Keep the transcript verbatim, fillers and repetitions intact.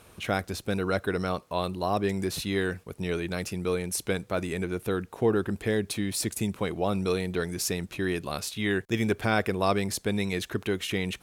On track to spend a record amount on lobbying this year, with nearly nineteen billion dollars spent by the end of the third quarter compared to sixteen point one million dollars during the same period last year. Leading the pack in lobbying spending is crypto exchange